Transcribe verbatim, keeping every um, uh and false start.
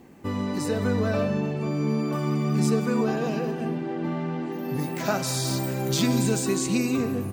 is everywhere, is everywhere, because Jesus is here.